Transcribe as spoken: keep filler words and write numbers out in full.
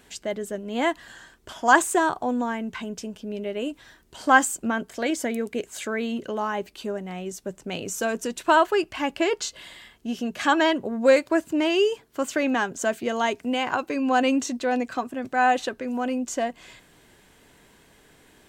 that is in there, plus our online painting community, plus monthly. So you'll get three live Q and A's with me. So it's a twelve-week package. You can come in, work with me for three months. So if you're like, now I've been wanting to join the Confident Brush, I've been wanting to